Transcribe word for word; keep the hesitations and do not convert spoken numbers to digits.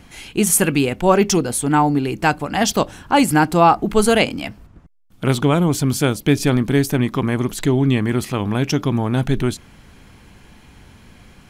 Iz Srbije poriču da su naumili takvo nešto, a iz NATO-a upozorenje. Razgovarao sam sa specijalnim predstavnikom Evropske unije Miroslavom Lečakom o napetosti